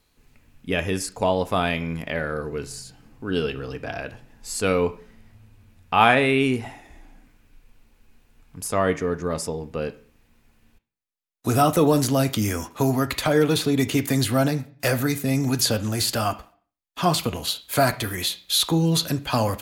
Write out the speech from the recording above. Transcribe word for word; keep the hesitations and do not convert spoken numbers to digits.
Yeah, his qualifying error was really, really bad. So I, I'm sorry, George Russell, but without the ones like you, who work tirelessly to keep things running, everything would suddenly stop. Hospitals, factories, schools, and power